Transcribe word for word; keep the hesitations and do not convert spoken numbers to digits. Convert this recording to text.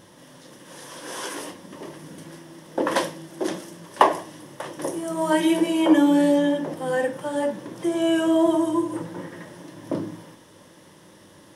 Yo adivino el parpadeo